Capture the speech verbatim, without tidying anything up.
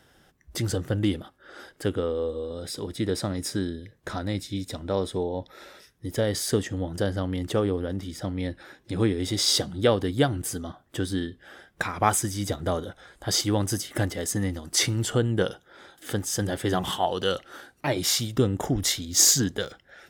精神分裂嘛。这个我记得上一次卡内基讲到说，你在社群网站上面、交友软体上面，你会有一些想要的样子嘛？就是卡巴斯基讲到的，他希望自己看起来是那种青春的、身材非常好的、艾希顿库奇式的，